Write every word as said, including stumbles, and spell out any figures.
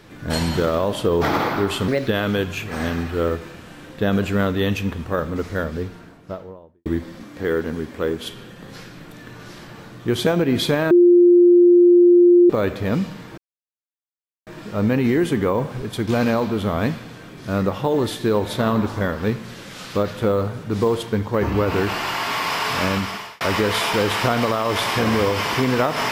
And uh, also there's some damage and uh, damage around the engine compartment apparently. That will all be repaired and replaced. Yosemite Sam by Tim. Uh, many years ago, it's a Glenelg design, and the hull is still sound apparently, but uh, the boat's been quite weathered, and I guess as time allows, Tim will clean it up